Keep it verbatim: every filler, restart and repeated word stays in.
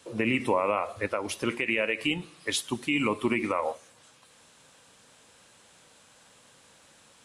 delitua da eta ustelkeriarekin estuki loturik dago.